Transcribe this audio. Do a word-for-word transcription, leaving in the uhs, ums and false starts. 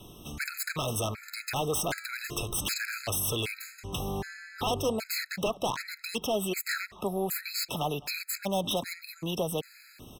Gemeinsam Tagesschau auszulegen. Heute mit Doktor Peter Sie, Beruf Qualitätsmanager Niedersachsen.